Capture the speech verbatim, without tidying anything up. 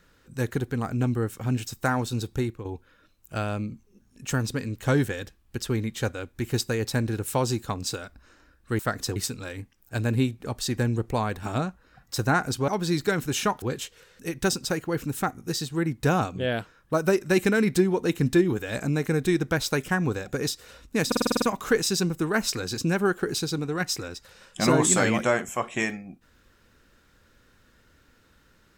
there could have been like a number of hundreds of thousands of people um, transmitting COVID between each other because they attended a Fozzy concert refactor recently. And then he obviously then replied, huh? To that as well. Obviously he's going for the shock, which it doesn't take away from the fact that this is really dumb. Yeah. Like they, they can only do what they can do with it, and they're going to do the best they can with it. But it's you know, it's, not, it's not a criticism of the wrestlers. It's never a criticism of the wrestlers. And so, also, you, know, you like, don't fucking